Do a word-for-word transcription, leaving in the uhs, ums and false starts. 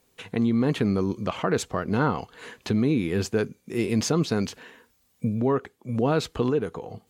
And you mentioned the the hardest part now, to me, is that in some sense, work was political